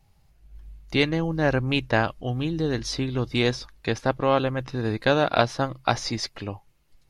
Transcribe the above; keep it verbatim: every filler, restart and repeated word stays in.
Tiene una ermita humilde del siglo diez que está probablemente dedicada a San Acisclo.